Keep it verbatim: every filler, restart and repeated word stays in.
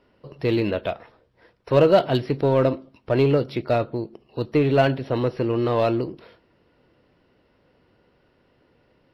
తేలిందట. త్వరగా అలసిపోవడం, పనిలో చికాకు, ఒత్తిడి లాంటి సమస్యలు ఉన్న వాళ్ళు